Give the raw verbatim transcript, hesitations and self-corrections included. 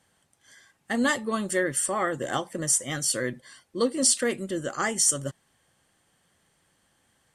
"I'm not going very far," the alchemist answered, looking straight into the eyes of the